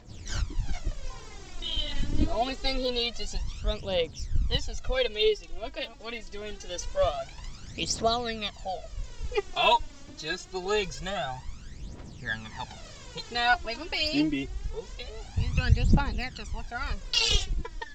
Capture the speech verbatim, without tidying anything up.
The only thing he needs is his front legs. This is quite amazing. Look at what he's doing to this frog. He's swallowing it whole. Oh, just the legs now. Here, I'm going to help him. No, leave him be. Leave him be. Okay. He's doing just fine. There, just look around.